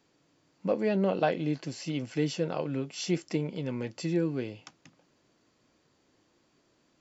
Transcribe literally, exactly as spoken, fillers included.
but we are not likely to see inflation outlook shifting in a material way